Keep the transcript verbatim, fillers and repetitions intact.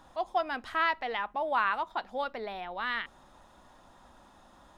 ก็คนมันพลาดไปแล้วป้าวะก็ขอโทษไปแล้วว่า